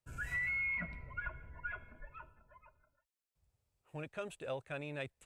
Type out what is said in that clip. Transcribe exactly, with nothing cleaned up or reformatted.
When it comes to elk hunting, I